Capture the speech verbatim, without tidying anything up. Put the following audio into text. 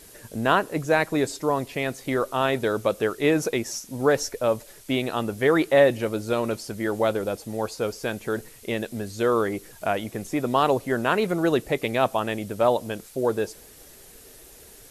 Not exactly a strong chance here either, but there is a risk of being on the very edge of a zone of severe weather that's more so centered in Missouri. Uh, you can see the model here not even really picking up on any development for this